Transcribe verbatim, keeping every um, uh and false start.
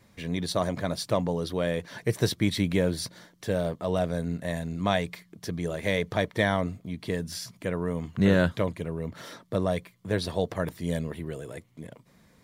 And you just saw him kind of stumble his way. It's the speech he gives to Eleven and Mike to be like, hey, pipe down, you kids, get a room. Yeah. Don't get a room. But, like, there's a whole part at the end where he really, like, you know,